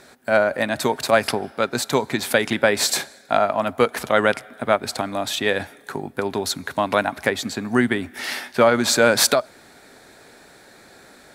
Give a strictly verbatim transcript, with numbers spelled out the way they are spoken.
uh, in a talk title, but this talk is vaguely based uh, on a book that I read about this time last year called Build Awesome Command Line Applications in Ruby. So I was uh, stuck